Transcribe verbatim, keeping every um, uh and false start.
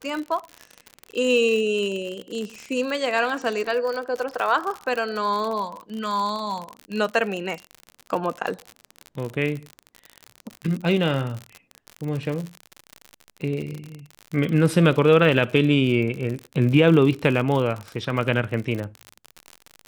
tiempo. Y, y sí me llegaron a salir algunos que otros trabajos, pero no, no, no terminé como tal. Ok. Hay una... ¿Cómo se llama? Eh, me- no sé, me acordé ahora de la peli eh, El, El Diablo Viste a la Moda, se llama acá en Argentina.